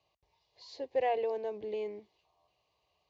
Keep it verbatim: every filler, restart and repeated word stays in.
супер алена блин